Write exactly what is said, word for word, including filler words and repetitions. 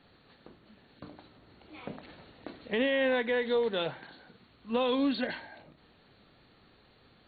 And then I gotta go to Lowe's